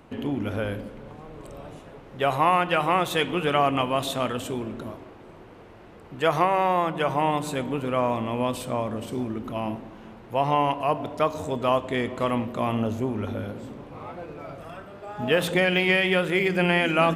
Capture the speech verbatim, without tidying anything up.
तूल है, जहाँ जहाँ से गुजरा नवासा रसूल का, जहाँ जहाँ से गुजरा नवासा रसूल का, वहाँ अब तक खुदा के करम का नज़ूल है। जिसके लिए यजीद ने ला